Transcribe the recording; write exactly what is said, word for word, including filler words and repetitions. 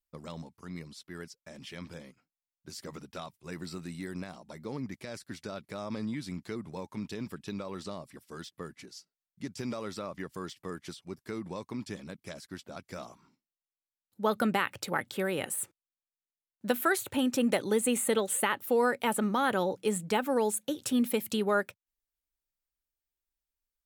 a realm of premium spirits and champagne. Discover the top flavors of the year now by going to caskers dot com and using code welcome ten for ten dollars off your first purchase. Get ten dollars off your first purchase with code welcome ten at caskers dot com. Welcome back to Art Curious. The first painting that Lizzie Siddall sat for as a model is Deverell's eighteen fifty work